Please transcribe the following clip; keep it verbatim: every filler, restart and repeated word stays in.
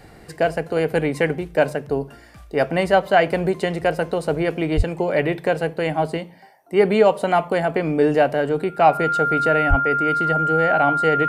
कर सकते हो या फिर रीसेट भी कर सकते हो। तो ये अपने हिसाब से आइकन भी चेंज कर सकते हो, सभी एप्लीकेशन को एडिट कर सकते हो यहाँ से। तो ये भी ऑप्शन आपको यहाँ पे मिल जाता है, जो कि काफ़ी अच्छा फीचर है यहाँ पे। तो ये चीज़ हम जो है आराम से एडिट